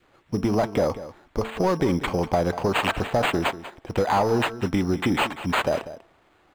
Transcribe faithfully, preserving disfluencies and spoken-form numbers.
would be let go before being told by the course's professors that their hours would be reduced instead.